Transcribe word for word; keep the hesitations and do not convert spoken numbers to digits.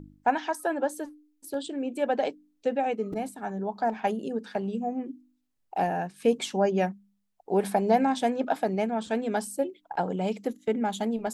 فانا حاسه ان بس السوشيال ميديا بدات تبعد الناس عن الواقع الحقيقي وتخليهم آه فيك شويه. والفنان عشان يبقى فنان وعشان يمثل، او اللي هيكتب فيلم عشان يمثل